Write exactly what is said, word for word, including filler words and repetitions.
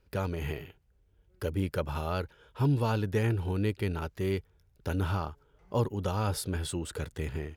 میں ہیں۔ کبھی کبھار ہم والدین ہونے کے ناطے تنہا اور اداس محسوس کرتے ہیں۔